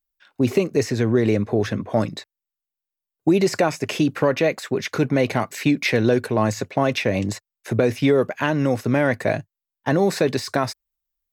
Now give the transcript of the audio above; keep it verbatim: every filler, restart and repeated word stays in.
We think this is a really important point. We discuss the key projects which could make up future localized supply chains for both Europe and North America, and also discuss